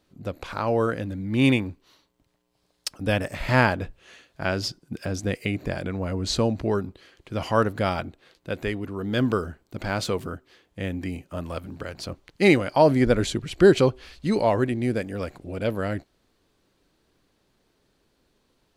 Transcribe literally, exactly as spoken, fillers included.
the power and the meaning that it had as as they ate that, and why it was so important to the heart of God that they would remember the Passover and the unleavened bread. So anyway, all of you that are super spiritual, you already knew that, and you're like, whatever, I